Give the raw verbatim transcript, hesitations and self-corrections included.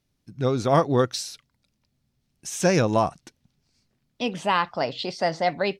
those artworks say a lot. Exactly. She says every